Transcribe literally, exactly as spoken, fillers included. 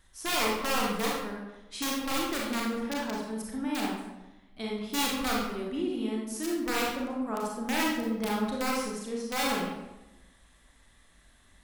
So, calling Zephyr, she acquainted him with her husband's commands, and he, promptly obedient, soon brought them across the mountain down to their sister's dwelling.